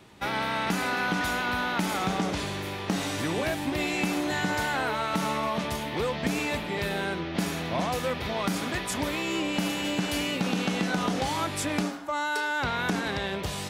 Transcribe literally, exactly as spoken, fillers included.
You're with me now, we'll be again. Other points in between, I want to find